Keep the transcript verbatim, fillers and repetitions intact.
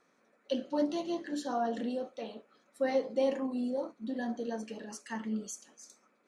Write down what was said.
El puente que cruzaba el río Ter fue derruido durante las guerras carlistas.